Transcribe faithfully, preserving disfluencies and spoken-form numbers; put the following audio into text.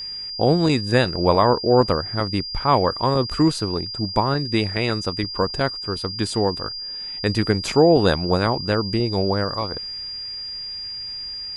Only then will our order have the power unobtrusively to bind the hands of the protectors of disorder, and to control them without their being aware of it.